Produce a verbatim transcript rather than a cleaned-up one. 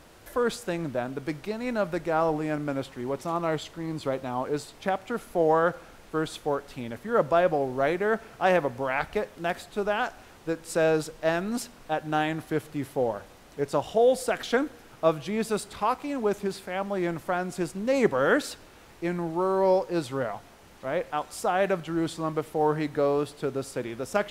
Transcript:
First thing then, the beginning of the Galilean ministry, what's on our screens right now, is chapter four, verse fourteen. If you're a Bible writer, I have a bracket next to that that says ends at nine fifty-four. It's a whole section of Jesus talking with his family and friends, his neighbors, in rural Israel, right? Outside of Jerusalem before he goes to the city. The section